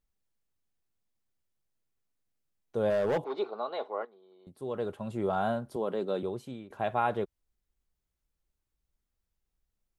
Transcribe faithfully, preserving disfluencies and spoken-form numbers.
对，我估计可能那会儿你做这个程序员，做这个游戏开发这。